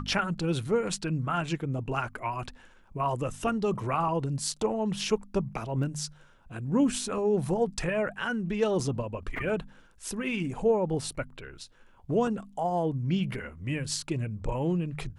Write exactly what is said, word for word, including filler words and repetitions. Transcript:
chanters versed in magic and the black art, while the thunder growled and storms shook the battlements, and Rousseau, Voltaire, and Beelzebub appeared, three horrible spectres, one all meagre, mere skin and bone, and could